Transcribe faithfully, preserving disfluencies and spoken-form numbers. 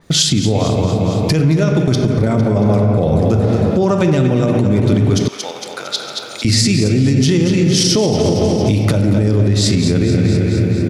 Sì, buono. Terminato questo preambolo a Marcord, ora veniamo all'argomento di questo podcast. I sigari leggeri sono i Calimero dei sigari?